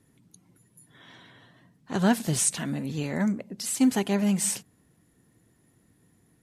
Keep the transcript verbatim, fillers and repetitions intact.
I love this time of year. It just seems like everything's